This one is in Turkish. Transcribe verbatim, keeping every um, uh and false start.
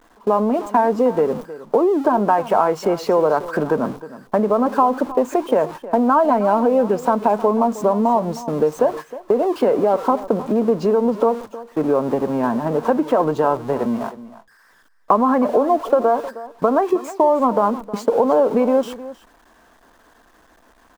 kullanmayı tercih ederim. O yüzden belki Ayşe'ye şey olarak kırgınım. Hani bana kalkıp dese ki, hani Nalan ya hayırdır sen performans zammı almışsın dese, derim ki ya tatlım iyi de ciromuz dört buçuk trilyon derim yani. Hani tabii ki alacağız derim yani. Ama hani o noktada bana hiç sormadan işte ona veriyorsun